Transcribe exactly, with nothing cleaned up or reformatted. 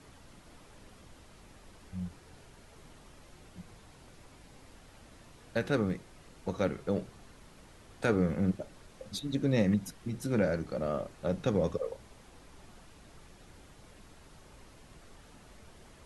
え、多分、わかる。でも、多分、うん、新宿ね、みっつ、みっつぐらいあるから、あ、多分わかるわ。